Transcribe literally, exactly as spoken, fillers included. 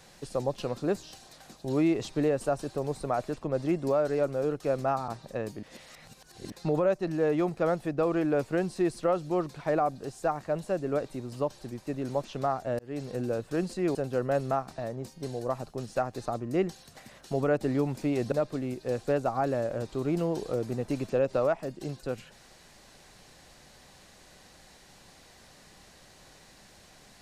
لسه الماتش ما خلصش، واشبيليه الساعه ستة وثلاثين مع اتلتيكو مدريد، وريال مايوركا مع بل... مباريات اليوم كمان في الدوري الفرنسي، ستراسبورغ هيلعب الساعه خمسة دلوقتي بالظبط، بيبتدي الماتش مع رين الفرنسي، وسان جيرمان مع نيس، دي مباراه هتكون الساعه تسعة بالليل. مباريات اليوم في نابولي فاز على تورينو بنتيجه ثلاثة واحد. انتر